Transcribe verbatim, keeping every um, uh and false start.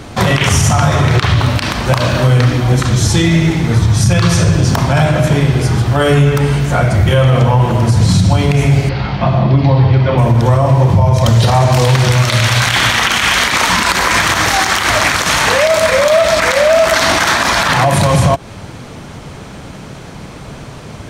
excited that when Mister C, Mister Simpson, Mister McAfee, Missus Gray got together along with Missus Sweeney, uh, we want to give them a round of applause for a job well done. I also saw